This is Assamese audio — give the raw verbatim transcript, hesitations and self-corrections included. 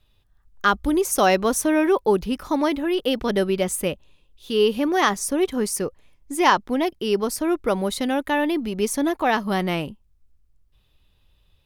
আপুনি ছয় বছৰৰো অধিক সময় ধৰি এই পদবীত আছে, সেয়েহে মই আচৰিত হৈছো যে আপোনাক এই বছৰো প্ৰমোশ্যনৰ কাৰণে বিবেচনা কৰা হোৱা নাই।